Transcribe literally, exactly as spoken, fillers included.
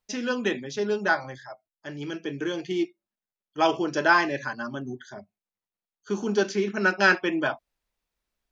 ไม่ใช่เรื่องเด่นไม่ใช่เรื่องดังเลยครับอันนี้มันเป็นเรื่องที่เราควรจะได้ในฐานะมนุษย์ครับคือคุณจะ treat พนักงานเป็นแบบ